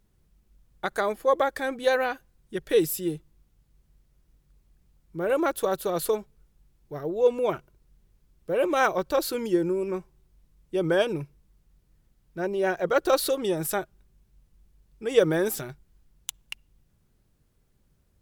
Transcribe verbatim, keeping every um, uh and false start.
Akamfo abakan biara yɛpɛ esie. Mmarima toatoaso wɔ awoɔ mu a, barima a ɔtɔ so mmienu no yɛ mmaanu, na nea ɛbɛtɔ so mmiɛnsa no yɛ mmansa.